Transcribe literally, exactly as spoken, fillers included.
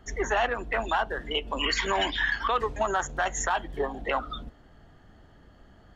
Se quiserem, eu não tenho nada a ver com isso. Não, todo mundo na cidade sabe que eu não tenho